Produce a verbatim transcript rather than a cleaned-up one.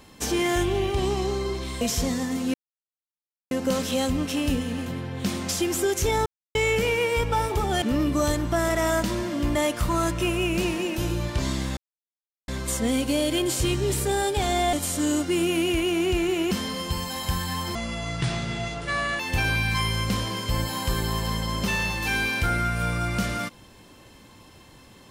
为啥又搁想起，心事这美放袂，不愿别人来看见。找个人心酸的滋味。